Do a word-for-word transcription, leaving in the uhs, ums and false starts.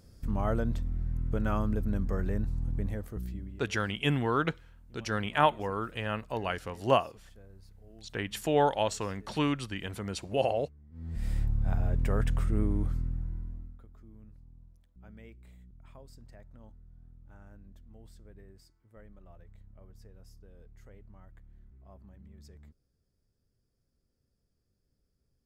from Ireland, but now I'm living in Berlin. I've been here for a few years. The journey inward, the journey outward, and a life of love. Stage four also includes the infamous wall, uh, Dirt Crew, Cocoon. I make house and techno, and most of it is very melodic. I would say that's the trademark of my music.